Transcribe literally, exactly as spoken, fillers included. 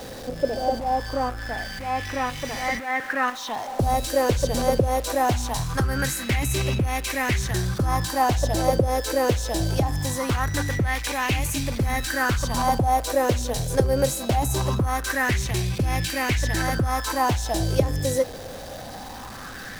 Black Russia, Black Russia, Black Russia. Новый Мерседес, это Black Russia, Black Russia, Black Russia. Яхта за яхт, это Black Russia, это Black Russia, Black Russia. Новый Мерседес, это Black Russia, Black Russia, Black Russia. Яхта за